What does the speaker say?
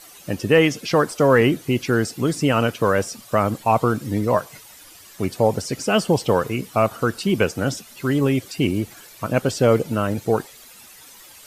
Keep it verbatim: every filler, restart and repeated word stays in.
And today's short story features Luciana Torres from Auburn, New York. We told the successful story of her tea business, Three Leaf Tea, on episode nine forty.